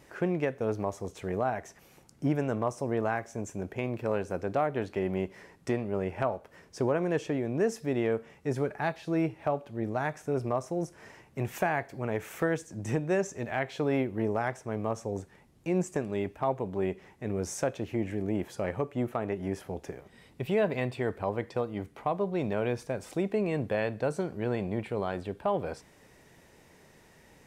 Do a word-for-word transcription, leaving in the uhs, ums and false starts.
couldn't get those muscles to relax. Even the muscle relaxants and the painkillers that the doctors gave me didn't really help. So what I'm going to show you in this video is what actually helped relax those muscles. In fact, when I first did this, it actually relaxed my muscles instantly, palpably, and was such a huge relief. So I hope you find it useful too. If you have anterior pelvic tilt, you've probably noticed that sleeping in bed doesn't really neutralize your pelvis.